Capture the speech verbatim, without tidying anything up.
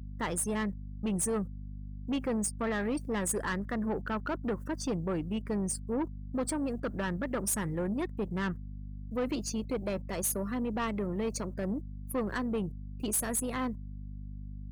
tại Di An, Bình Dương. Beacons Polaris là dự án căn hộ cao cấp được phát triển bởi Beacons Group, một trong những tập đoàn bất động sản lớn nhất Việt Nam. Với vị trí tuyệt đẹp tại số hai mươi ba đường Lê Trọng Tấn, phường An Bình, thị xã Di An,